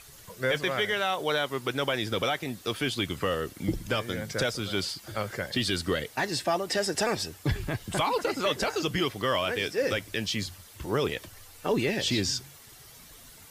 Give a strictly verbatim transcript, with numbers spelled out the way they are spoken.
That's if they right. figure it out, whatever, but nobody needs to know. But I can officially confirm nothing. Tessa's just, okay. she's just great. I just followed Tessa Thompson. Follow Tessa. Oh, Tessa's a beautiful girl. I think. Like, and she's brilliant. Oh, yeah. She is